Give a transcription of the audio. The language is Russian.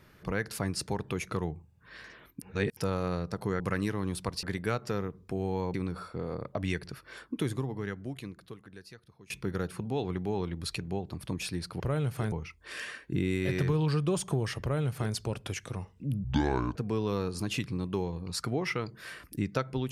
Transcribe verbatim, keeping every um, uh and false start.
проект файндспорт точка ру. Это такое бронирование спортивный агрегатор по спортивных э, объектов. Ну, то есть, грубо говоря, букинг только для тех, кто хочет поиграть в футбол, волейбол или баскетбол, там, в том числе и сквош. Правильно, Файнспорт. И... Это было уже до сквоша, правильно, файндспорт точка ру? Да. Это было значительно до сквоша. И так получилось.